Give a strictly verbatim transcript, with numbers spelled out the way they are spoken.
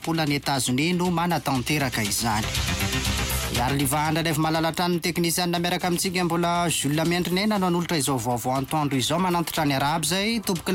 Polany Etazonia no manatanteraka izany. Yarlivandra rehefa malalatrany teknisianina miaraka amintsika mbola Jules Miandrinena no anolotra izao vaovao antoandro izao manantitra ny Arabo zay tompoko